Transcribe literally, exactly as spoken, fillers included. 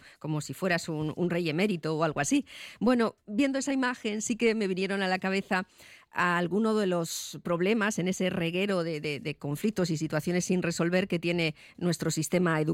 como si fueras un, un rey emérito o algo así. Bueno, viendo esa imagen sí que me vinieron a la cabeza a alguno de los problemas en ese reguero de, de, de conflictos y situaciones sin resolver que tiene nuestro sistema educativo.